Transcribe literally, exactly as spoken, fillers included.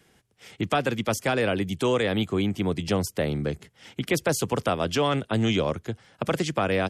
Il padre di Pascal era l'editore e amico intimo di John Steinbeck, il che spesso portava Joan a New York a partecipare a